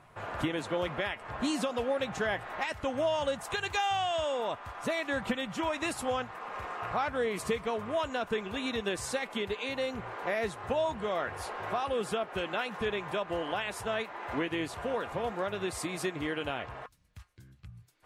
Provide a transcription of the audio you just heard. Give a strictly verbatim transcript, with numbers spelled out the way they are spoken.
Kim is going back. He's on the warning track. At the wall. It's going to go! Xander can enjoy this one. Padres take a one nothing lead in the second inning as Bogaerts follows up the ninth inning double last night with his fourth home run of the season here tonight.